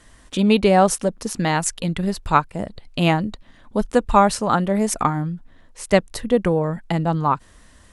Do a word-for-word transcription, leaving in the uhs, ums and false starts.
Jimmie Dale slipped his mask into his pocket and, with the parcel under his arm, stepped to the door and unlocked.